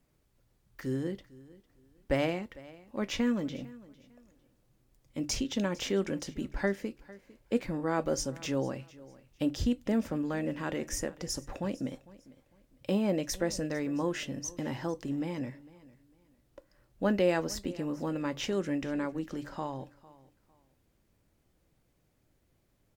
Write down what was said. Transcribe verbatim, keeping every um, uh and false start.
good, bad, or challenging. And teaching our children to be perfect, it can rob us of joy and keep them from learning how to accept disappointment and expressing their emotions in a healthy manner. One day I was speaking with one of my children during our weekly call.